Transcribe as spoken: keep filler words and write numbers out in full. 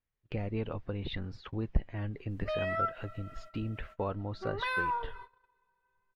Carrier operations with and in December again steamed Formosa Strait.